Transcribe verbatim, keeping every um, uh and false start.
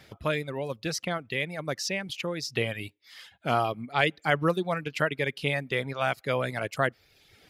playing the role of Discount Danny. I'm like, Sam's Choice Danny. Um, I, I really wanted to try to get a canned Danny laugh going, and I tried